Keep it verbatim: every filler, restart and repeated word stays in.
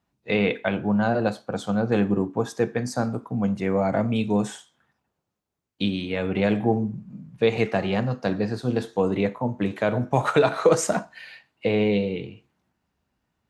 eh, alguna de las personas del grupo esté pensando como en llevar amigos y habría algún vegetariano, tal vez eso les podría complicar un poco la cosa. Eh,